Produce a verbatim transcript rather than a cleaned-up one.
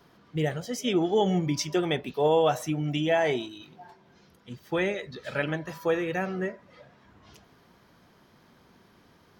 Mira, no sé si hubo un bichito que me picó así un día y, y fue, realmente fue de grande.